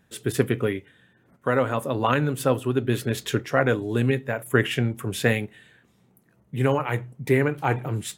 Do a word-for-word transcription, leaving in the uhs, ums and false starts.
specifically Pareto Health, align themselves with a business to try to limit that friction from saying, you know what, I damn it, I, I'm